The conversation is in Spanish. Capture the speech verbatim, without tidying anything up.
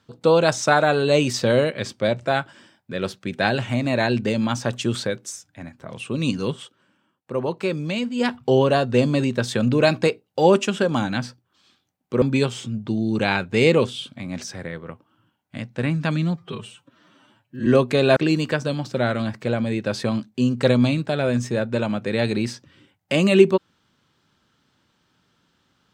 Doctora Sarah Laser, experta del Hospital General de Massachusetts en Estados Unidos, probó que media hora de meditación durante ocho semanas produce cambios duraderos en el cerebro. Eh, treinta minutos. Lo que las clínicas demostraron es que la meditación incrementa la densidad de la materia gris en el hipocampo